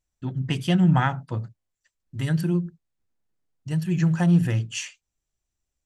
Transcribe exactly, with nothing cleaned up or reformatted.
um pequeno mapa dentro, dentro de um canivete.